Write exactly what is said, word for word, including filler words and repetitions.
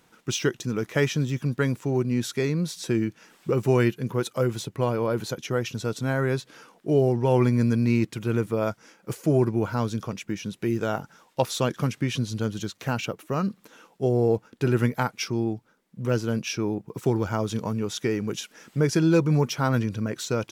restricting the locations you can bring forward new schemes to avoid, in quotes, oversupply or oversaturation in certain areas, or rolling in the need to deliver affordable housing contributions, be that off-site contributions in terms of just cash up front, or delivering actual residential affordable housing on your scheme, which makes it a little bit more challenging to make certain